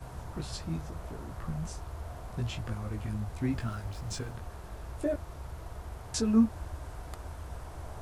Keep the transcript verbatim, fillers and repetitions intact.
Of course, he's a fairy prince. Then she bowed again three times and said, "Fair salute."